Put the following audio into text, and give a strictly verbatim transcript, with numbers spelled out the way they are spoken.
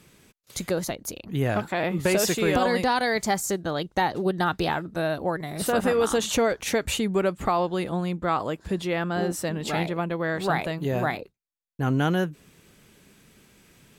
to go sightseeing. Yeah. Okay. Basically, so but only... her daughter attested that like that would not be out of the ordinary. So if it was mom. a short trip, she would have probably only brought like pajamas and a change right. of underwear or something. Right. Yeah. Right. Now none of